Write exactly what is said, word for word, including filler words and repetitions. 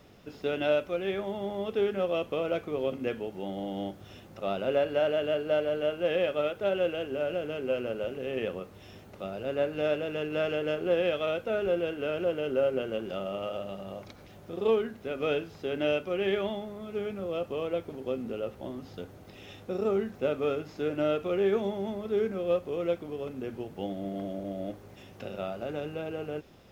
Ce Napoléon, tu n'auras pas la couronne des Bourbons. Tra-la-la-la-la-la-la-la-la-la-la, tra-la-la-la-la-la-la-la-la-la, tra-la-la-la-la-la-la-la-la-la, tra-la-la-la-la-la-la-la-la. Roule ta bosse, Napoléon, tu n'auras pas la couronne de la France. Roule ta bosse, Napoléon, tu n'auras pas la couronne des Bourbons. Tra-la-la-la-la-la.